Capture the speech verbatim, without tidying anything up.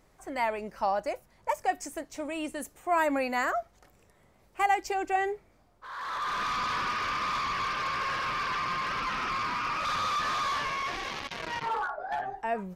And they're in Cardiff. Let's go to St Teresa's Primary now. Hello, children. A